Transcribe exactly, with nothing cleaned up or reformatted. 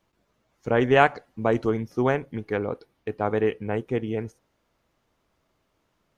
Fraideak bahitu egin zuen Mikelot, eta bere nahikerien zaguzkia.